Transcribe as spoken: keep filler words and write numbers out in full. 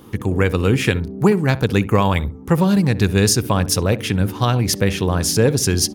revolution, we're rapidly growing, providing a diversified selection of highly specialized services